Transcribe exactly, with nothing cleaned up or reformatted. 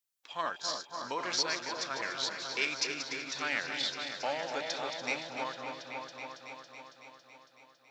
Parts, motorcycle tires, A T V tires, all the top name.